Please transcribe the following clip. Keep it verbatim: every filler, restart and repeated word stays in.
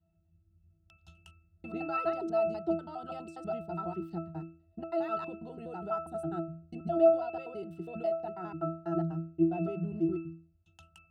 The Niger na the third longest river for Africa. Nile Congo River Pakistan. The main waterway for Leta and River Benue.